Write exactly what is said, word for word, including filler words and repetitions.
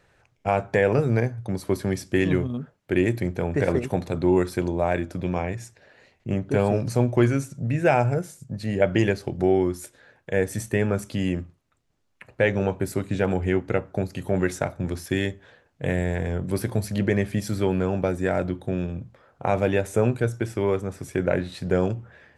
a tela, né? Como se fosse um espelho Uhum. preto, então tela de Perfeito, computador, celular e tudo mais. Então, perfeito. são coisas bizarras de abelhas robôs, é, sistemas que pegam uma pessoa que já morreu para conseguir conversar com você, é, você conseguir benefícios ou não baseado com a avaliação que as pessoas na sociedade te dão.